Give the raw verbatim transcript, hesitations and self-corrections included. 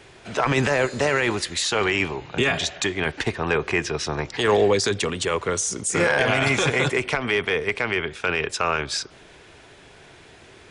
I mean, they're they're able to be so evil. And yeah. Just do, you know, pick on little kids or something. You're always a jolly joker. It's, it's, yeah, uh, yeah, I mean, it's, it, it can be a bit it can be a bit funny at times.